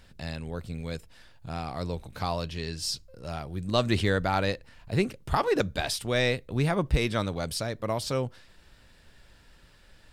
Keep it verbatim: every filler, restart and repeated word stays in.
and working with uh, our local colleges. Uh, we'd love to hear about it. I think probably the best way, we have a page on the website, but also